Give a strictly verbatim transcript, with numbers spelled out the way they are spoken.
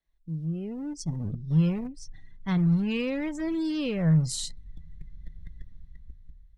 Years and years and years and years.